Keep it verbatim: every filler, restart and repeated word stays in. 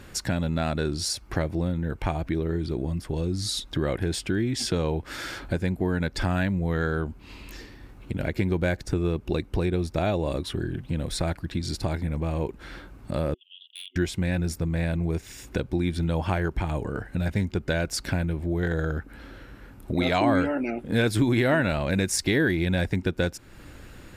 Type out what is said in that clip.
It's kind of not as prevalent or popular as it once was throughout history. So I think we're in a time where, you know, I can go back to the like Plato's dialogues where, you know, Socrates is talking about uh, the dangerous man is the man with that believes in no higher power. And I think that that's kind of where we that's are. Who we are now. That's who we are now. And it's scary. And I think that that's